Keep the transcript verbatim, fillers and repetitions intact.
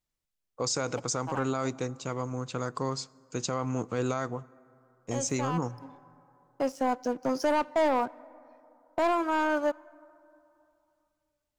O sea, te pasaban por el lado y te echaban mucho la cosa, te echaban mu- el agua encima, ¿no? Exacto, exacto, entonces era peor. Pero nada, de-